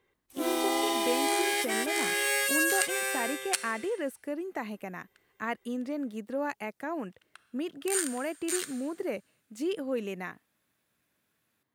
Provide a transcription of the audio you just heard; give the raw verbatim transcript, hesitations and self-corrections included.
ᱤᱧ ᱡᱚᱠᱷᱮᱡ ᱵᱮᱝᱠᱤᱧ ᱥᱮᱱ ᱞᱮᱱᱟ ᱩᱱᱫᱚ ᱤᱧ ᱥᱟᱹᱨᱤᱜᱮ ᱟᱹᱰᱤ ᱨᱟᱹᱥᱠᱟᱹ ᱨᱤᱧ ᱛᱟᱦᱮᱸ ᱠᱟᱱᱟ ᱟᱨ ᱤᱧᱨᱮᱱ ᱜᱤᱫᱽᱨᱟᱹᱣᱟᱜ ᱮᱠᱟᱣᱩᱱᱴ ᱢᱤᱫᱜᱮᱞ ᱢᱚᱬᱮ ᱴᱤᱲᱤᱡ ᱢᱩᱫᱽᱨᱮ ᱡᱷᱤᱡ ᱦᱩᱭ ᱞᱮᱱᱟ ᱾